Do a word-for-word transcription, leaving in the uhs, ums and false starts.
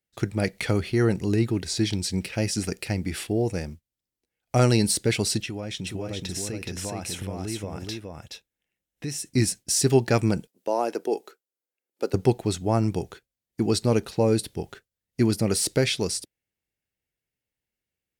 could make coherent legal decisions in cases that came before them. Only in special situations were they to seek advice from a Levite. This is civil government by the book. But the book was one book. It was not a closed book. It was not a specialist.